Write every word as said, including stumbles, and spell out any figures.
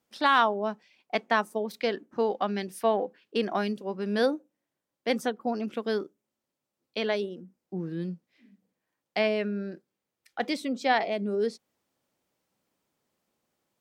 klar over, at der er forskel på, om man får en øjendråbe med benzalkoniumklorid eller en uden. Øhm, og det synes jeg er noget,